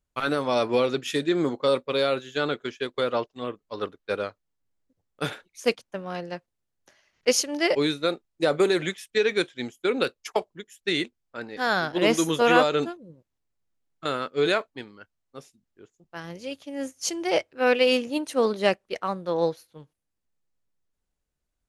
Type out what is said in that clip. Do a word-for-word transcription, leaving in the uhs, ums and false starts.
Aynen valla. Bu arada bir şey diyeyim mi? Bu kadar parayı harcayacağına köşeye koyar altın alır- alırdık der ha. Yüksek ihtimalle. E şimdi O yüzden ya böyle lüks bir yere götüreyim istiyorum da çok lüks değil. Hani ha bulunduğumuz civarın, restoranda mı? ha, öyle yapmayayım mı? Nasıl diyorsun? Bence ikiniz için de böyle ilginç olacak bir anda olsun.